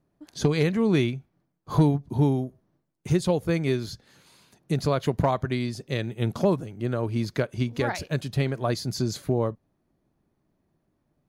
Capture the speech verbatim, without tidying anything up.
So Andrew Lee, who who his whole thing is intellectual properties and, and clothing. You know, he's got he gets right. entertainment licenses for